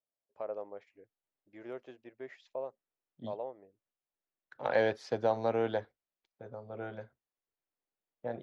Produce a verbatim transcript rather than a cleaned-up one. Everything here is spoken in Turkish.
paradan başlıyor. bin dört yüz bin beş yüz falan. Alamam yani. Ha, evet sedanlar öyle. Sedanlar öyle. Yani